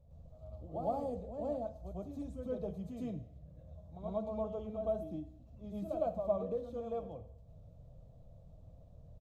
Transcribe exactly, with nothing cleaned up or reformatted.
Why, why fourteen twenty fifteen, Mount Morto University is still at foundation level?